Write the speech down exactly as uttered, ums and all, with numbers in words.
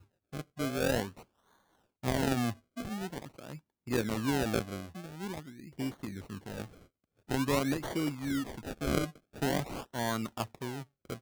the world. Um, yeah, no, you're lovely. No, you're lovely. He's beautiful. And uh, make sure you subscribe to us on Apple